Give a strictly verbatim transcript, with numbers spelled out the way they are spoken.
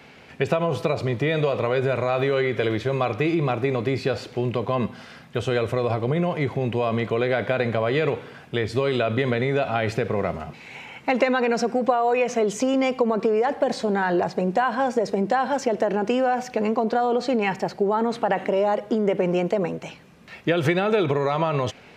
Estamos transmitiendo a través de radio y televisión Martí y martí noticias punto com. Yo soy Alfredo Jacomino y junto a mi colega Karen Caballero les doy la bienvenida a este programa. El tema que nos ocupa hoy es el cine como actividad personal, las ventajas, desventajas y alternativas que han encontrado los cineastas cubanos para crear independientemente. Y al final del programa nos